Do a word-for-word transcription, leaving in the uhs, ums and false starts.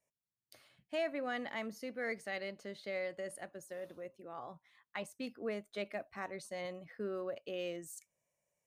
Hey everyone, I'm super excited to share this episode with you all. I speak with Jacob Patterson, who is